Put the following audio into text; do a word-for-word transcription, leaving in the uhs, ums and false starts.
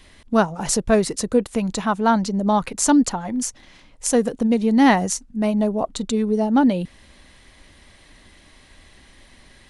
Well, I suppose it's a good thing to have land in the market sometimes, so that the millionaires may know what to do with their money.